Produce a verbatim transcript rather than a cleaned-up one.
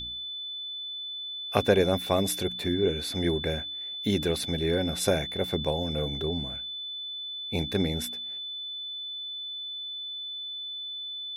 Att det redan fanns strukturer som gjorde idrottsmiljöerna säkra för barn och ungdomar. Inte minst